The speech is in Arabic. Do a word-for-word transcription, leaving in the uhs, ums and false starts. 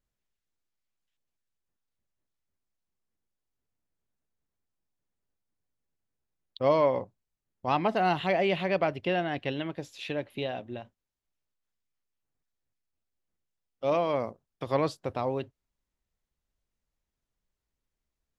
اه. وعامة انا حاجة اي حاجة بعد كده انا اكلمك استشيرك فيها قبلها. اه انت خلاص انت اتعودت.